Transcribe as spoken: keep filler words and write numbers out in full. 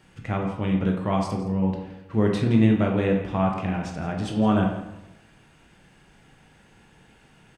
California, but across the world, who are tuning in by way of podcast. Uh, I just want to